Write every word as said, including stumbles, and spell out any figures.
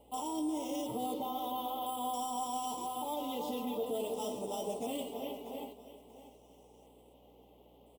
खुदा। और ये शेर भी बतौर खास मुलाजा करें।